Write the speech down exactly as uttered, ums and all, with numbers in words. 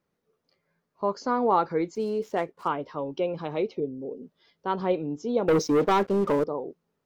學生話佢知石排頭徑係喺屯門，但係唔知有冇小巴經嗰度